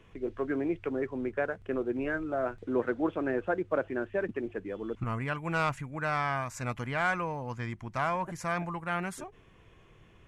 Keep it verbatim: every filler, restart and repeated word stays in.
Así que el propio ministro me dijo en mi cara que no tenían la, los recursos necesarios para financiar esta iniciativa. Por lo... ¿No habría alguna figura senatorial o de diputado quizás involucrada en eso?